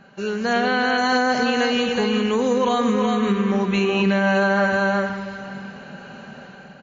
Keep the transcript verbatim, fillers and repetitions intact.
أَنزَلْنَا إِلَيْكُمْ نُورًا مُّبِينًا